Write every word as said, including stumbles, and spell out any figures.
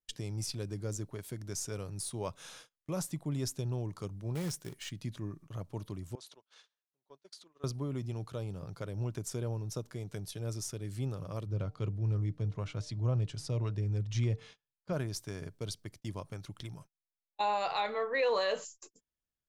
emisiile de gaze cu efect de seră în S U A. Plasticul este noul cărbune, este și titlul raportului vostru. În contextul războiului din Ucraina, în care multe țări au anunțat că intenționează să revină la arderea cărbunelui pentru a-și asigura necesarul de energie, care este perspectiva pentru climă? Uh, I'm a realist.